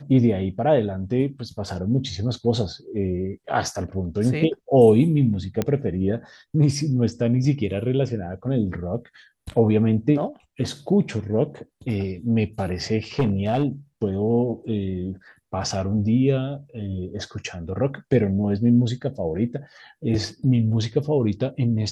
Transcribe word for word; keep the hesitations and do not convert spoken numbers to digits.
y de ahí para adelante pues pasaron muchísimas cosas, eh, hasta el punto en que Sí, hoy mi música preferida ni, si- no está ni siquiera relacionada con el rock. Obviamente ¿no? escucho rock, eh, me parece genial, puedo eh, pasar un día eh, escuchando rock, pero no es mi música favorita. Es mi música favorita en